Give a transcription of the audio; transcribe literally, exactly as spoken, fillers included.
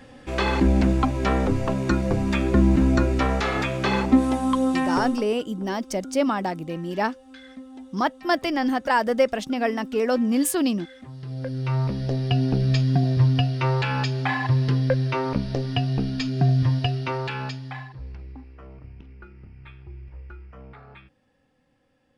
ಈಗಾಗ್ಲೇ ಇದ್ನ ಚರ್ಚೆ ಮಾಡಾಗಿದೆ ಮೀರಾ. ಮತ್ಮತ್ತೆ ನನ್ ಹತ್ರ ಅದದೇ ಪ್ರಶ್ನೆಗಳ್ನ ಕೇಳೋದ್ ನಿಲ್ಸು ನೀನು.